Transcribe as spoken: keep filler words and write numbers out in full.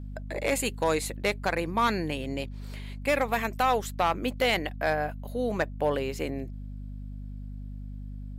esikoisdekkariin Manniin, niin kerro vähän taustaa, miten ö, huumepoliisin